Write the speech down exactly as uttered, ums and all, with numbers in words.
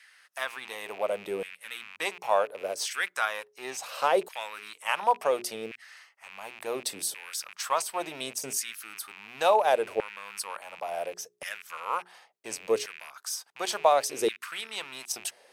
every day to what I'm doing. And a big part of that strict diet is high-quality animal protein and my go-to source of trustworthy meats and seafoods with no added hormones or antibiotics ever is ButcherBox. ButcherBox is a premium meat subscription